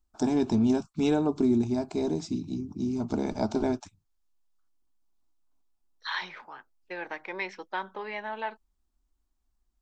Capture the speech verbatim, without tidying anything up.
Atrévete, mira, mira lo privilegiada que eres y, y, y apre- atrévete. Ay, Juan, de verdad que me hizo tanto bien hablar.